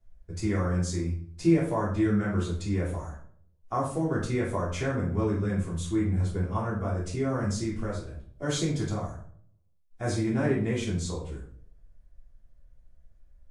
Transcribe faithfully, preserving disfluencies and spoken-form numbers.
The T R N C, T F R. Dear members of T F R. Our former T F R chairman Willy Lind from Sweden has been honored by the T R N C president, Ersin Tatar, as a United Nations soldier.